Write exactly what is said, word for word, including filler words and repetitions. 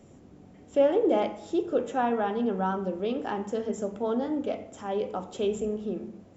failing that he could try running around the rink until his opponent get tired of chasing him